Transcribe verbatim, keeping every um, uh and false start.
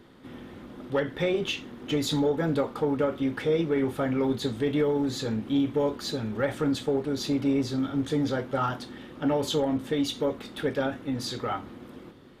Webpage, jason morgan dot co dot U K, where you'll find loads of videos and ebooks and reference photo C Ds and, and things like that, and also on Facebook, Twitter, Instagram.